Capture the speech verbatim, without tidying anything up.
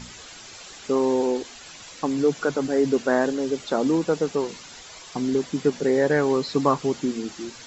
तो हम लोग का तो भाई दोपहर में जब चालू होता था तो हम लोग की जो प्रेयर है वो सुबह होती नहीं थी।